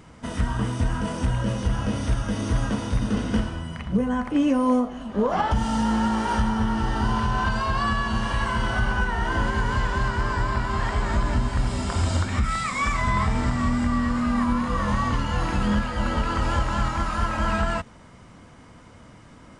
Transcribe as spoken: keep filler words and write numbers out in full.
Will I feel? Whoa!